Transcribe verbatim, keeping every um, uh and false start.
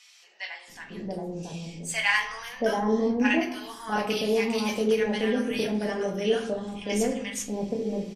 del ayuntamiento. Del ayuntamiento. Será el momento, Será el momento para que todos aquellos y aquellas que quieran ver a los reyes puedan hacerlo en este primer